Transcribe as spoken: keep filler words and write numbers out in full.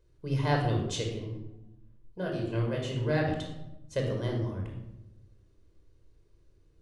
"We have no chicken, not even a wretched rabbit," said the landlord.